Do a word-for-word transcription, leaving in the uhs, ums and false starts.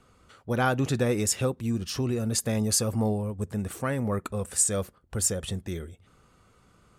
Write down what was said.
What I'll do today is help you to truly understand yourself more within the framework of self-perception theory.